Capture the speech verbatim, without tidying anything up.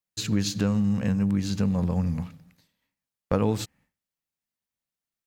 wisdom and wisdom alone, Lord. But also